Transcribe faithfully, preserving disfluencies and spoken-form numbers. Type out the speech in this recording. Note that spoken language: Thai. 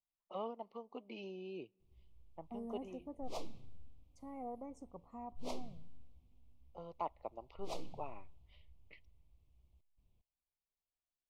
เออน้ำผึ้งก็ดีน้ำเออแล้วผึ้งก็ดีฉันก็จะใช่แล้วได้สุขภาพด้วยเออตัดกับน้ำผึ้งดีกว่า